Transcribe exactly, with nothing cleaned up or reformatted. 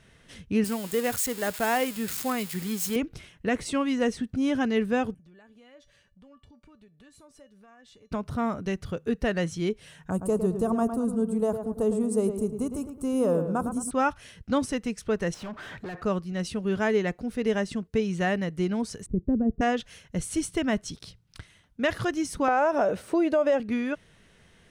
Ils ont déversé de la paille, du foin et du lisier. L'action vise à soutenir un éleveur de l'Ariège dont le troupeau de deux cent sept vaches est en train d'être euthanasié. Un, un cas, cas de dermatose nodulaire contagieuse a été détecté euh, mardi soir dans cette exploitation. La coordination rurale et la confédération paysanne dénoncent cet abattage systématique. Mercredi soir, fouille d'envergure.